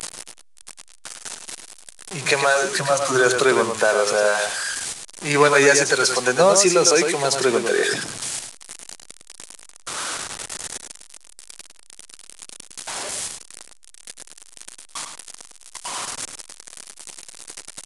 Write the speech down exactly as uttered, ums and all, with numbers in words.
¿Y qué más, qué más podrías preguntar? O sea, y bueno, ya si te responde, no, sí lo soy, ¿qué más preguntaría?